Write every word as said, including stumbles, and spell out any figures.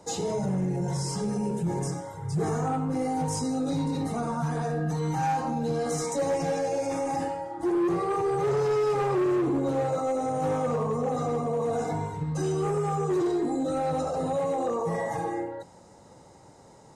Sharing our secrets, drown till we depart, understand. Ooh, oh, ooh, oh.